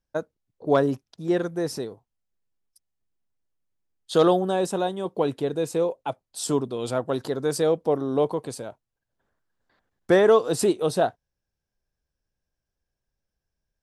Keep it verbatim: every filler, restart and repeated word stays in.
cualquier deseo. Solo una vez al año, cualquier deseo absurdo, o sea, cualquier deseo por loco que sea. Pero sí, o sea,